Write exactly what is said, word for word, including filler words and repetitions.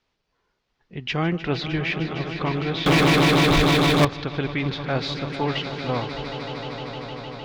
A joint resolution of Congress of the Philippines has the force of law.